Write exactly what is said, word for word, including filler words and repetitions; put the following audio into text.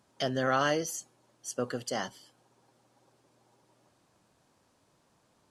And their eyes spoke of death.